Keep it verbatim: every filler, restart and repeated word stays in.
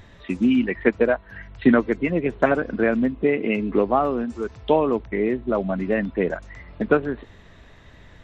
civil, etcétera, sino que tiene que estar realmente englobado dentro de todo lo que es la humanidad entera. Entonces,